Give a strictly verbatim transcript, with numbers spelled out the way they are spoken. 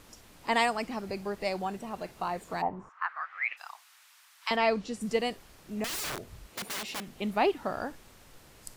And I don't like to have a big birthday. I wanted to have like five friends at Margaritaville. And I just didn't know if I should invite her